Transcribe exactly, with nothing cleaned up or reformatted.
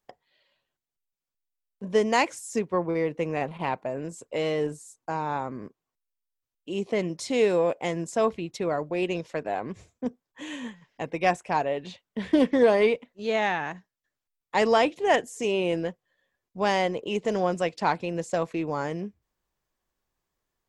the next super weird thing that happens is um, Ethan too and Sophie too are waiting for them at the guest cottage, right? Yeah. I liked that scene when Ethan one's like talking to Sophie one.